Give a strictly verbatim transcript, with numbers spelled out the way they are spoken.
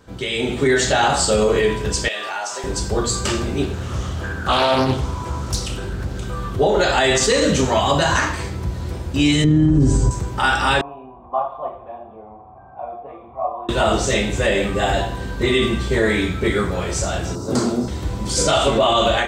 gay and queer staff, so it, it's fantastic. It supports the community. Um, what would I, I'd say the drawback is, I, I mean, much like Bender, I would say you probably did the same thing, that they didn't carry bigger boy sizes and stuff above